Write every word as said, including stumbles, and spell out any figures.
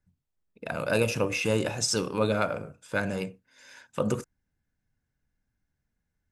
يعني اجي اشرب الشاي احس بوجع في عيني. فالدكتور